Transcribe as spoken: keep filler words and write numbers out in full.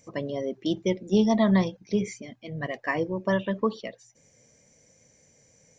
en compañía de Peter llegan a una iglesia en Maracaibo para refugiarse.